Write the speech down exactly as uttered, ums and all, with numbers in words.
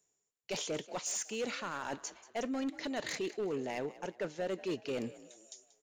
Gellir gwasgu'r had er mwyn cynhyrchu olew ar gyfer y gegin.